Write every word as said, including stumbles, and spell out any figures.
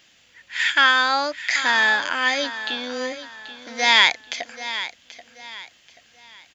How can I do that?